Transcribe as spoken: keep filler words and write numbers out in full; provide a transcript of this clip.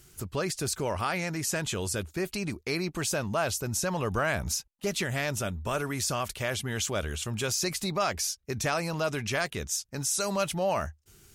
the place to score high-end essentials at fifty to eighty percent less than similar brands. Get your hands on buttery soft cashmere sweaters from just sixty bucks, Italian leather jackets, and so much more.